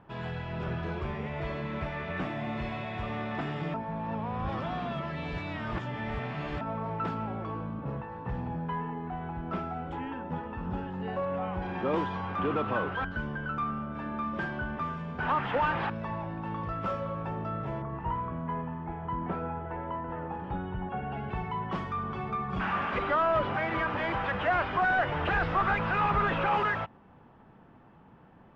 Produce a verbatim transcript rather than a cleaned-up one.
Goes to the post. Pumps once. It goes medium deep to Casper. Casper makes it over the shoulder.